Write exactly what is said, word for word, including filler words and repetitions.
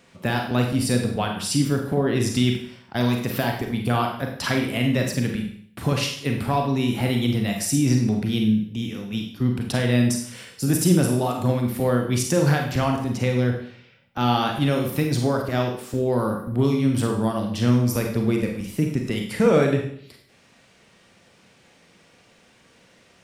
that, like you said, the wide receiver core is deep. I like the fact that we got a tight end that's going to be pushed and probably heading into next season will be in the elite group of tight ends. So this team has a lot going for it. We still have Jonathan Taylor. Uh, you know, if things work out for Williams or Ronald Jones like the way that we think that they could,